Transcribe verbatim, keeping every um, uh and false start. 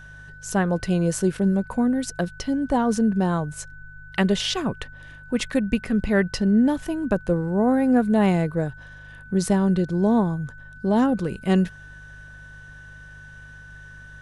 simultaneously from the corners of ten thousand mouths, and a shout, which could be compared to nothing but the roaring of Niagara, resounded long, loudly, and